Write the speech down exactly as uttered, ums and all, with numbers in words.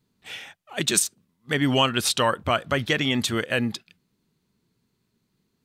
I just maybe wanted to start by, by getting into it. And